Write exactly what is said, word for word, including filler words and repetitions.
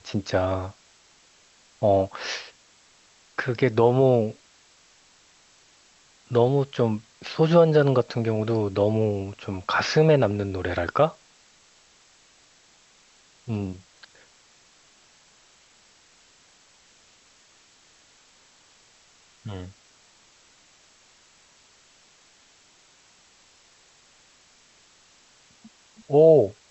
진짜. 어, 그게 너무, 너무 좀, 소주 한 잔 같은 경우도 너무 좀 가슴에 남는 노래랄까? 음, 음. 오,